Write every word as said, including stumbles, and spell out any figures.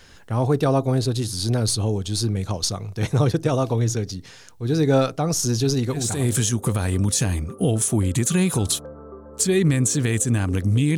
然后会调到工业设计，只是那个时候我就是没考上，对，然后就调到工业设计。我就是一个当时就是一个误打。Even zoeken waar je moet zijn of hoe je dit regelt. Twee mensen weten namelijk meer